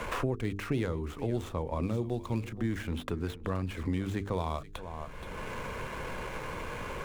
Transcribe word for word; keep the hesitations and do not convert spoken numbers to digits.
Forte trios also are noble contributions to this branch of musical art.